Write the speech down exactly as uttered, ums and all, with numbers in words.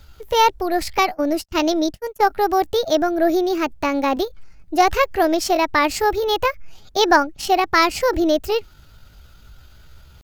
Filmfare পুরস্কার অনুষ্ঠানে মিঠুন চক্রবর্তী এবং রোহিণী হাত্তাঙ্গাদি যথাক্রমে সেরা পার্শ্ব অভিনেতা এবং সেরা পার্শ্ব অভিনেত্রীর